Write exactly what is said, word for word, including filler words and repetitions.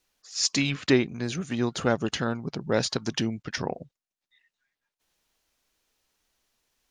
Steve Dayton is revealed to have returned with the rest of the Doom Patrol.